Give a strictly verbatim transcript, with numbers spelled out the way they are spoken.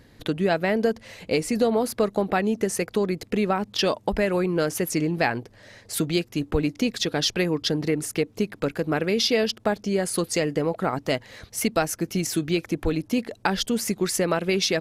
Të dyja vendet e sidomos për kompanitë e sektorit privat që operojnë në secilin vend. Subjekti politik që ka shprehur qëndrim skeptik për këtë marrëveshje është Partia Social-Demokrate. Sipas këtij subjekti politik, ashtu sikurse marrëveshja